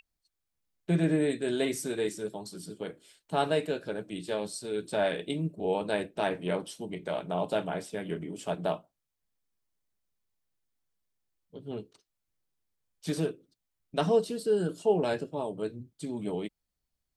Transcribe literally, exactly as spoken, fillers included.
对对对对对，类似类似红十字会，它那个可能比较是在英国那一带比较出名的，然后在马来西亚有流传到。嗯哼，就是，然后就是后来的话，我们就有一